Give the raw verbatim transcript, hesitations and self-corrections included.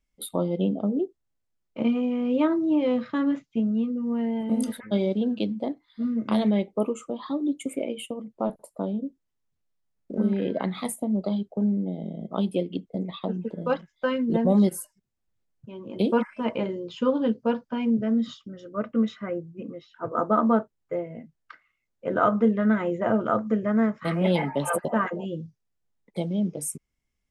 صغيرين قوي. آه يعني خمس سنين و مم، صغيرين جدا. على م- ما يكبروا شوية حاولي تشوفي أي شغل بارت تايم، م- وأنا حاسة إنه ده هيكون ايديال جدا بس لحد البارت تايم ده مش، لمامز. يعني إيه؟ البارت الشغل البارت تايم ده مش مش برضه مش هيدي، مش هبقى بقبض آه، القبض اللي انا عايزاه او القبض اللي انا في حياتي تمام بس اتعودت عليه. تمام بس